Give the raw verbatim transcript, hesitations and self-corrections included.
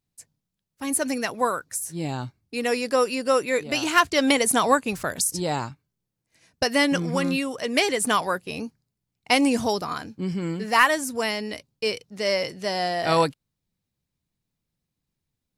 find something that works. Yeah. You know, you go, you go, you're, yeah. but you have to admit it's not working first. Yeah. But then mm-hmm. when you admit it's not working and you hold on, mm-hmm. that is when it, the, the, oh,